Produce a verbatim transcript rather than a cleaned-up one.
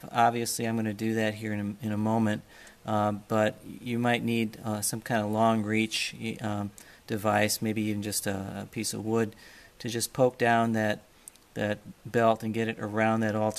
Obviously, I'm going to do that here in a, in a moment, uh, but you might need uh, some kind of long reach um, device, maybe even just a, a piece of wood, to just poke down that that belt and get it around that alternator.